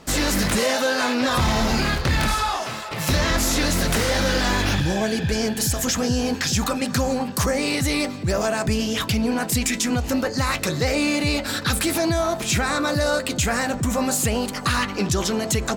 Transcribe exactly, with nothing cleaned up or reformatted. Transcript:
Just the devil I know. That's just the devil I morally bent, the selfish way in, cause you got me going crazy. Where would I be? How can you not see? Treat you nothing but like a lady. I've given up, try my luck, trying to prove I'm a saint. I indulge and I take a